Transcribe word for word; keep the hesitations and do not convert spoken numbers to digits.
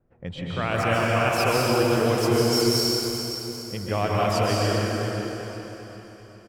And she cries out, my soul rejoices in God my Savior,